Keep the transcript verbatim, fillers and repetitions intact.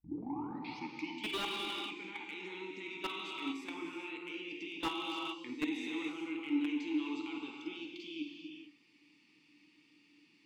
Strategic losses even at eight hundred thirty dollars and seven hundred eighty-three dollars, and then seven hundred nineteen dollars are the three key